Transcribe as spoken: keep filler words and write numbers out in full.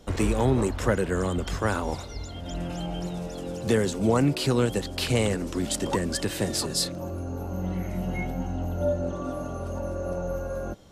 The only predator on the prowl. There is one killer that can breach the den's defenses.